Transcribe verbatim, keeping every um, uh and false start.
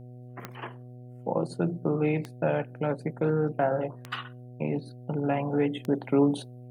Fawcett believes that classical ballet is a language with rules.